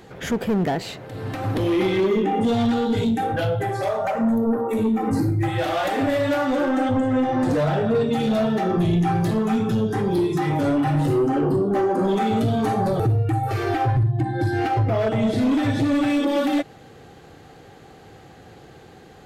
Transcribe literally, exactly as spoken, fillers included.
Sukhen Das.